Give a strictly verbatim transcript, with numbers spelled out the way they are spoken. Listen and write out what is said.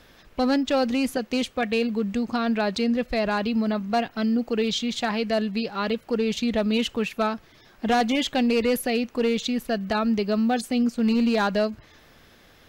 Pawan Chaudhary, Satish Patel, Guddu Khan, Rajendra Ferrari, Munawwar, Annu Qureshi, Shahid Alvi, Arif Qureshi, Ramesh Kushwaha, Rajesh कंडेरे, Saeed Qureshi, Saddam, Digambar Singh, Sunil Yadav,